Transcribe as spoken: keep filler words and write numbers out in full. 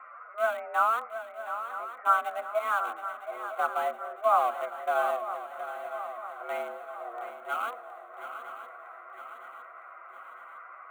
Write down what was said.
Really not. It's kind of a downer in some ways as well, because, I mean, really not.